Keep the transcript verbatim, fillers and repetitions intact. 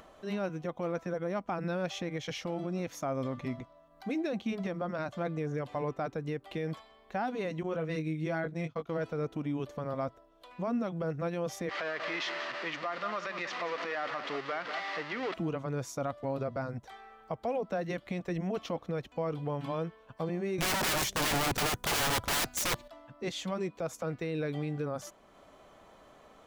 Az gyakorlatilag a japán nemesség és a shogun évszázadokig. Mindenki ingyen bemehet megnézni a palotát egyébként, kb. Egy óra végig járni, ha követed a turi útvonalat. Vannak bent nagyon szép helyek is, és bár nem az egész palota járható be, egy jó túra van összerakva oda bent. A palota egyébként egy mocsok nagy parkban van, ami még is nagyon látszik, és van itt aztán tényleg minden az.